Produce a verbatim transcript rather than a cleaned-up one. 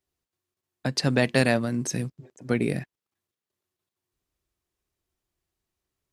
अच्छा बेटर है वन से, बढ़िया है।